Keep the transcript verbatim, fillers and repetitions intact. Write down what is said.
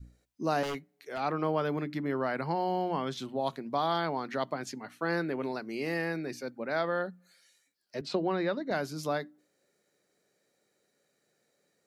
Like, I don't know why they wouldn't give me a ride home. I was just walking by. I want to drop by and see my friend. They wouldn't let me in. They said whatever. And so one of the other guys is like,